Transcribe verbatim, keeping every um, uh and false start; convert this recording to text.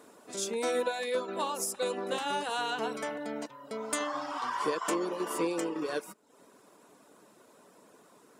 China, eu posso cantar, que é por um fim minha vida.